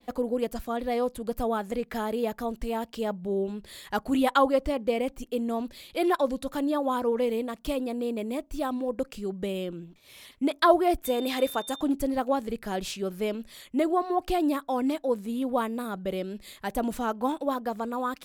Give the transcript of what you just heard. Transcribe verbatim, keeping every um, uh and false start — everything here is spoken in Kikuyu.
kuruguria tabarira ya utungata wa thirikari ya kaunti ya Kiambu. Kuria augete ndereti ino ina uthutukania wa ruriri na Kenya ni nene ti ya mundu kiumbe. Ni augete ni hari bata kunyitanira gwa thirikari ciothe niguo Mukenya one uthii wa nambere ata mubango wa gavana wa